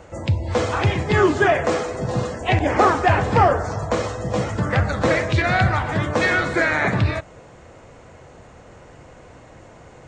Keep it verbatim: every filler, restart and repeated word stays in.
I hate music, and you heard that first. Got the picture? I hate music.